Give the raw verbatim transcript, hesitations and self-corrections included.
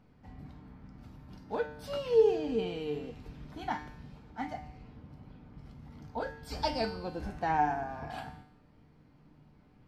옳지. 디나 앉아. 옳지. 아이고 아이고, 너 좋다.